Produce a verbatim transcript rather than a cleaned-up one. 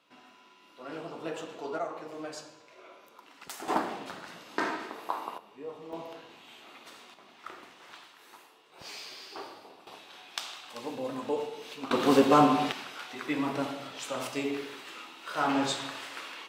Τον έλεγχο το βλέπεις ότι κοντράω και εδώ μέσα. Διώχνω. Εδώ μπορώ να μπω με το πόδι πάνω. Χτυπήματα στο αυτί, χάμες.